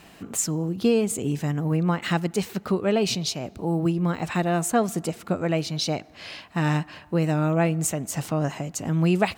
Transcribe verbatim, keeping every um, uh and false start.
or years even, or we might have a difficult relationship, or we might have had ourselves a difficult relationship uh, with our own sense of fatherhood, and we recognize